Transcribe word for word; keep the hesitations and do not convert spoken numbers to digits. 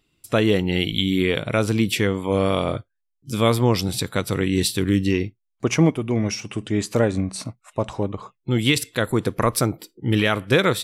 состояния и различия в возможностях, которые есть у людей. Почему ты думаешь, что тут есть разница в подходах? Ну, есть какой-то процент миллиардеров,